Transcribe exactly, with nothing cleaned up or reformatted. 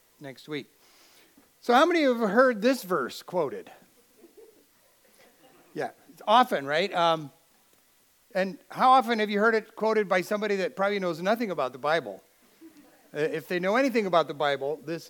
next week. So how many of you have heard this verse quoted? Yeah, it's often, right? Um, and how often have you heard it quoted by somebody that probably knows nothing about the Bible? Uh, if they know anything about the Bible, this